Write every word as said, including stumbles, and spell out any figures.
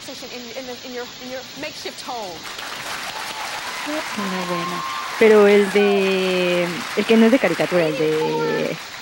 In, in, the, in, your, in your makeshift home. Muy buena. Pero el de... El que no es de caricatura, el de...